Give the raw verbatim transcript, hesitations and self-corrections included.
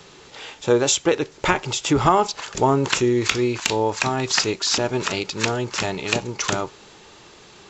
So let's split the pack into two halves. one, two, three, four, five, six, seven, eight, nine, ten, eleven, twelve,